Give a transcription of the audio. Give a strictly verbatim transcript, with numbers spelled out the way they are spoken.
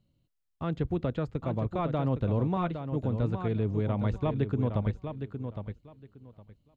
A început această cavalcadă a notelor mari, nu contează că elevul era mai slab decât nota mai slab decât nota mai slab decât nota mai slab.